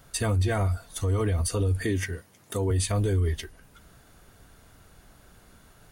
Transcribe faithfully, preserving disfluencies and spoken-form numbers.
向架左右两侧的配置都为相对位置。